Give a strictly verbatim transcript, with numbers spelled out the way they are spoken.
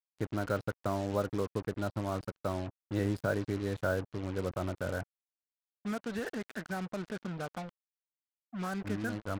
कितना कर सकता हूँ, वर्कलोड को कितना संभाल सकता हूँ, यही सारी चीज़ें शायद तू मुझे बताना चाह रहा है। मैं तुझे एक एग्जांपल से समझाता हूँ। मान के चल